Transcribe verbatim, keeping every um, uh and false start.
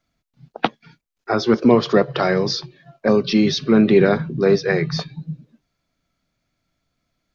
As with most reptiles, "L. g. splendida" lays eggs.